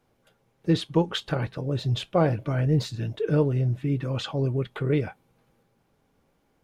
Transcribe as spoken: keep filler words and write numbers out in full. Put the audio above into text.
This book's title is inspired by an incident early in Vidor's Hollywood career.